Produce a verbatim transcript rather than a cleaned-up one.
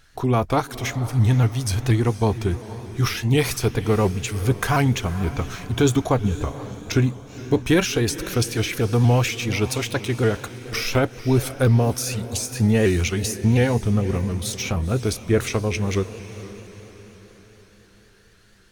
ku latach ktoś mówi, nienawidzę tej roboty, już nie chcę tego robić, wykańcza mnie to. I to jest dokładnie to. Czyli po pierwsze jest kwestia świadomości, że coś takiego jak przepływ emocji istnieje, że istnieją te neurony lustrzane, to jest pierwsza ważna rzecz.